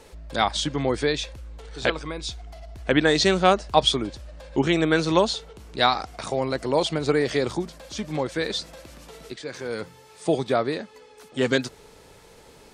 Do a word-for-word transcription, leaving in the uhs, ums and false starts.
Ja, super mooi feest. Gezellige heb, mensen. Heb je naar je zin gehad? Absoluut. Hoe gingen de mensen los? Ja, gewoon lekker los. Mensen reageerden goed. Super mooi feest. Ik zeg uh, volgend jaar weer. Jij bent